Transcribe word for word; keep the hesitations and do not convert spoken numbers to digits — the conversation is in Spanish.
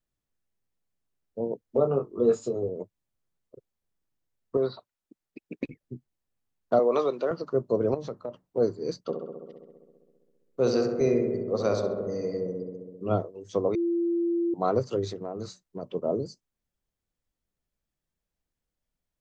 O, bueno, este, pues algunas ventajas que podríamos sacar pues de esto, pues es que, o sea, sobre una, solo normales, tradicionales, naturales,